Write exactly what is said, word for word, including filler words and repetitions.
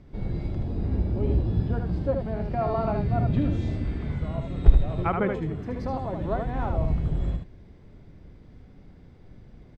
Well, you jerk the stick, man. It's got a lot of, a lot of juice. I bet you. It takes off like right now, though.